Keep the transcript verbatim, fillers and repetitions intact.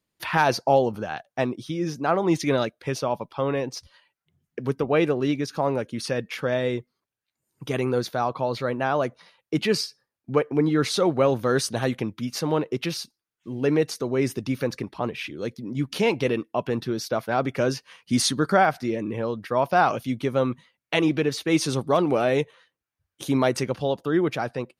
has all of that. And he's not only is he going to like piss off opponents with the way the league is calling, like you said, Trey getting those foul calls right now, like it just, when you're so well versed in how you can beat someone, it just limits the ways the defense can punish you. Like you can't get in, up into his stuff now because he's super crafty and he'll draw foul. If you give him any bit of space as a runway, he might take a pull-up three, which I think